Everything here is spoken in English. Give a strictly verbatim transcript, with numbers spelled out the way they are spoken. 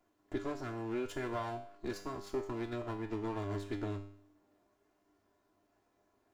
Because I'm wheelchair bound, it's not so convenient for me to go to the hospital.